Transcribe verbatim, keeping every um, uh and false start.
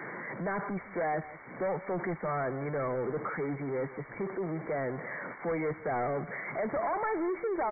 not be stressed. Don't focus on, you know, the craziness. Just take the weekend for yourselves. And to all my Haitians out